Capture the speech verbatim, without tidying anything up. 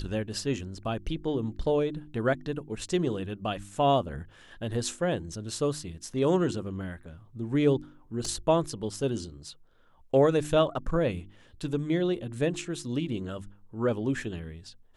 to their decisions by people employed, directed, or stimulated by Father and his friends and associates, the owners of America, the real responsible citizens, or they fell a prey to the merely adventurous leading of revolutionaries.